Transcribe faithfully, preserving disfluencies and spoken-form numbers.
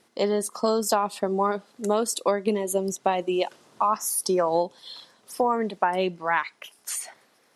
It is closed off from more, most organisms by the ostiole formed by bracts.